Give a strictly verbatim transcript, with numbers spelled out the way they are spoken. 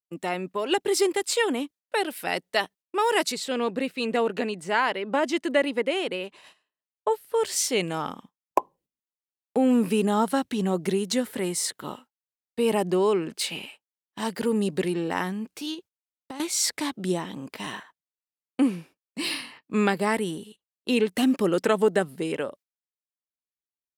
Tempo, la presentazione? Perfetta. Ma ora ci sono briefing da organizzare, budget da rivedere. O forse no. Un Vinova Pinot Grigio fresco, pera dolce, agrumi brillanti, pesca bianca. Mm. Magari il tempo lo trovo davvero.